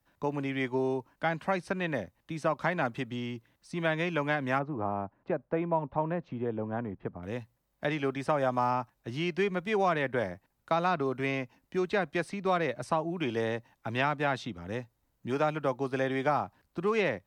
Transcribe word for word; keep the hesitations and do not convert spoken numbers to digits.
ကုမ္ပဏီတွေကိုကန်ထရိုက်စနစ်နဲ့တိစောက်ခိုင်းတာဖြစ်ပြီးစီမံကိန်းလုပ်ငန်းအများစုဟာကျပ်သိန်းပေါင်းထောင်နဲ့ချီတဲ့လုပ်ငန်းတွေဖြစ်ပါတယ်။အဲဒီလိုတိစောက်ရမှာအရည်အသွေးမပြည့်ဝတဲ့အတွက်ကာလတိုအတွင်းပြိုကျပျက်စီးသွားတဲ့အဆောက်အဦတွေလည်းအများအပြားရှိပါတယ်။မြို့သားလွှတ်တော်ကိုယ်စားလှယ်တွေကသူတို့ရဲ့